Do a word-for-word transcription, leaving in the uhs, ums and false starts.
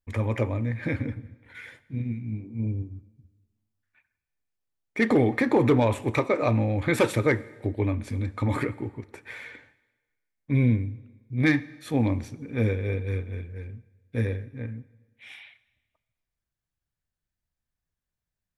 たまたまね。うんうんうん。結構、結構でもあそこ高い、あの、偏差値高い高校なんですよね。鎌倉高校って。うん。ね、そうなんです。ええ、ええ、ええ、ええ、ええ、ええ、